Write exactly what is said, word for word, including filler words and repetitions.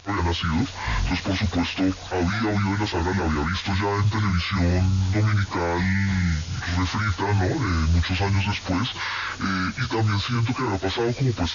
había nacido, entonces por supuesto había oído de la saga, la había visto ya en televisión dominical refrita, ¿no? Eh, muchos años después, eh, y también siento que había pasado como pues